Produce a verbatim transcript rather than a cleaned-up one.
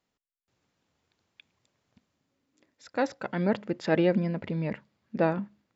сказка о мертвой царевне например да